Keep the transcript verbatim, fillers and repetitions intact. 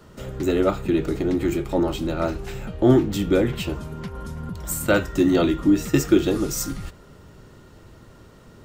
Vous allez voir que les Pokémon que je vais prendre en général ont du bulk, savent tenir les coups, et c'est ce que j'aime aussi.